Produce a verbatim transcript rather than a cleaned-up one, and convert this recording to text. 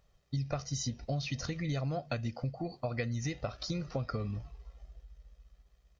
Il participe ensuite régulièrement à des concours organisés par king point com.